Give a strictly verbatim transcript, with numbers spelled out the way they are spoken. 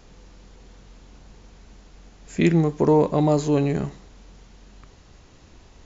фильмы про амазонию